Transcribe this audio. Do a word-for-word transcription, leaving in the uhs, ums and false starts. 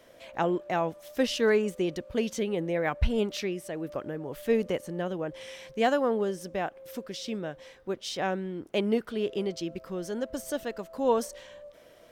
Our, our fisheries, they're depleting, and they're our pantries, so we've got no more food. That's another one. The other one was about Fukushima, which um, and nuclear energy, because in the Pacific, of course,